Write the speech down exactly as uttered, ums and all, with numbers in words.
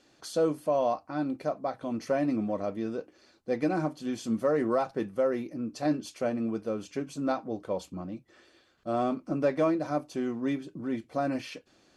so far and cut back on training and what have you, that they're going to have to do some very rapid, very intense training with those troops, and that will cost money. Um, and they're going to have to re replenish